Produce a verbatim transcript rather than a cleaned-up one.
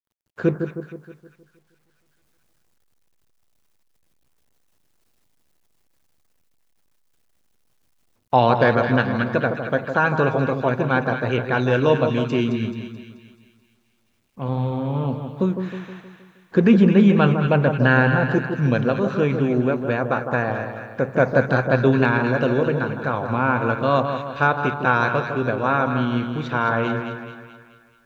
คืออ๋อแต่แบบหนังมันก็แบบไปสร้างตัวละครตัวละครขึ้นมาแต่แต่เหตุการณ์เรือล่มแบบมีจริงอ๋อเพิ่งคือได้ยินได้ยินมันมันแบบนานมากคือเหมือนเราก็เคยดูแวบๆแบบแต่แต่แต่แต่แต่แต่ดูนานแล้วแต่รู้ว่าเป็นหนังเก่ามากแล้วก็ภาพติดตาก็คือแบบว่ามีผู้ชาย